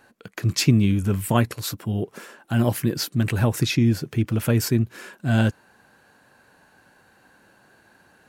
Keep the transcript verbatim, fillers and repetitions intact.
continue the vital support, and often it's mental health issues that people are facing. Uh,